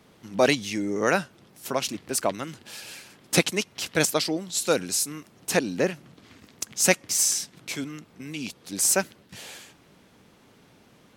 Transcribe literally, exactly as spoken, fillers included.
Bare gjør det, for da slipper skammen. Teknikk, prestasjon, størrelsen teller. Sex, kun nytelse.